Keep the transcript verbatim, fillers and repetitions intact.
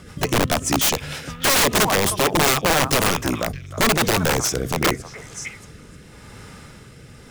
e impazzisce. Cioè ho proposto una, un'alternativa. Quale potrebbe essere, Federico?